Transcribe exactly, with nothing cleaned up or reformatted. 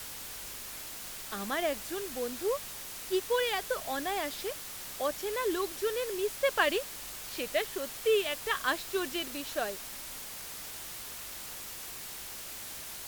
আমার একজন বন্ধু কী করে এত অনায়াসে অচেনা লোকজনের মিশতে পারে সেটা সত্যিই একটা আশ্চর্যের বিষয়।